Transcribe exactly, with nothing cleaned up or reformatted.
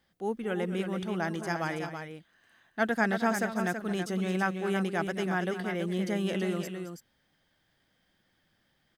ပိုးပြီးတော့လည်းမေးခွန်းထုတ်လာနေကြပါတယ်နောက်တစ်ခါ၂၀၁၇ခုနှစ်ဇန်နဝါရီလ၉ရက်နေ့ကပသိမ်မှာလုပ်ခဲ့တဲ့ငြိမ်းချမ်းရေးအလုပ်ရုံ